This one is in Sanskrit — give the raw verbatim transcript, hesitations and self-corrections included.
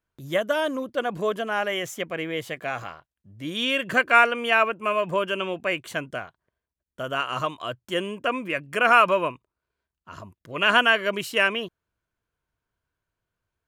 यदा नूतनभोजनालयस्य परिवेषकाः दीर्घकालं यावत् मम भोजनम् उपैक्षन्त तदा अहम् अत्यन्तं व्यग्रः अभवम्। अहं पुनः न गमिष्यामि।